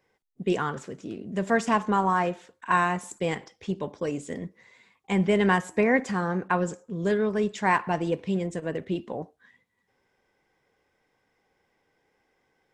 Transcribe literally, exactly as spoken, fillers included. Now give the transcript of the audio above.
be honest with you. The first half of my life, I spent people pleasing. And then in my spare time, I was literally trapped by the opinions of other people.